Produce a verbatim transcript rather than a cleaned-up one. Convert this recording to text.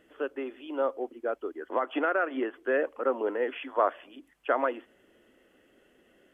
să devină obligatorie. Vaccinarea este, rămâne și va fi cea mai